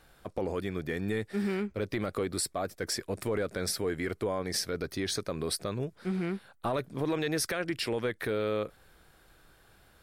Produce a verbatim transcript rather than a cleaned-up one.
a pol hodinu denne. Mm-hmm. Predtým, ako idú spať, tak si otvoria ten svoj virtuálny svet a tiež sa tam dostanú. Mm-hmm. Ale podľa mňa dnes každý človek